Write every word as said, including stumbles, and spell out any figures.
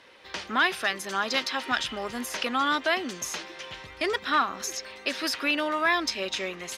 My friends and I don't have much more than skin on our bones. In the past, it was green all around here during this